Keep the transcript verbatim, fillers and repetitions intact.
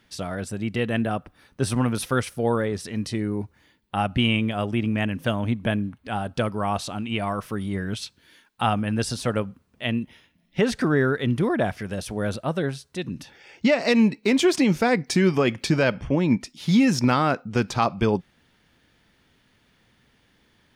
star is that he did end up, this is one of his first forays into uh, being a leading man in film. He'd been uh, Doug Ross on E R for years. Um, and this is sort of, and his career endured after this, whereas others didn't. Yeah, and interesting fact, too, like, to that point, he is not the top billed